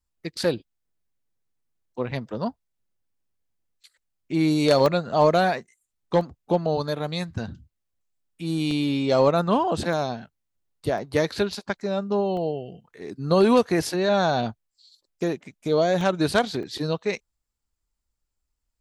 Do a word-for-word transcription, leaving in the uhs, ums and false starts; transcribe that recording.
Excel, por ejemplo, ¿no? Y ahora, ahora com- como una herramienta. Y ahora no, o sea, ya, ya Excel se está quedando, eh, no digo que sea, que, que- que va a dejar de usarse, sino que